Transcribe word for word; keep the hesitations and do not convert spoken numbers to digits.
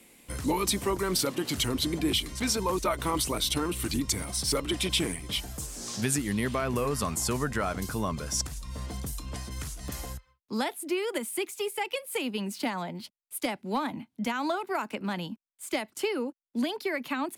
Loyalty program subject to terms and conditions. Visit Lowe's.com slash terms for details. Subject to change. Visit your nearby Lowe's on Silver Drive in Columbus. Let's do the sixty second savings challenge. Step one, download Rocket Money. Step two, link your accounts